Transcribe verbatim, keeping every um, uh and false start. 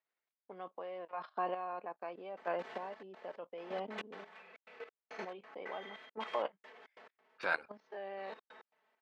Uno puede bajar a la calle, atravesar y te atropellan y moriste igual más, más joven. Claro. Entonces,